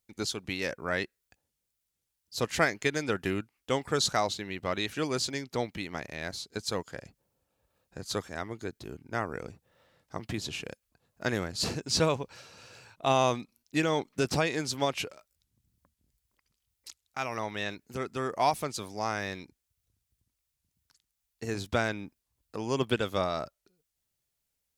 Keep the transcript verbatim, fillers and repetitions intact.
this would be it, right? So Trent, get in there, dude. Don't Chris Kelsey me, buddy. If you're listening, don't beat my ass. It's okay. It's okay. I'm a good dude. Not really. I'm a piece of shit. Anyways, so, um, you know, the Titans much, I don't know, man. Their, their offensive line has been a little bit of a